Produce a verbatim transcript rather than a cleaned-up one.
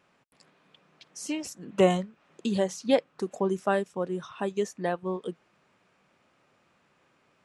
Since then, it has yet to qualify for the highest level again.